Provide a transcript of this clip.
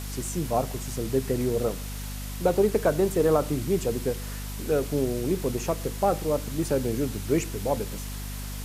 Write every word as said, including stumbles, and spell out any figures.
excesiv arcul și să-l deteriorăm. Datorită cadenței relativ mici, adică cu un lipo de șapte patru ar trebui să aibă în jur de doisprezece boabe pe